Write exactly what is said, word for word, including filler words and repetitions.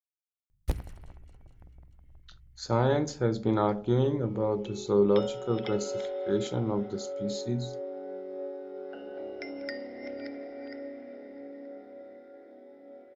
Science has been arguing about the zoological classification of the species.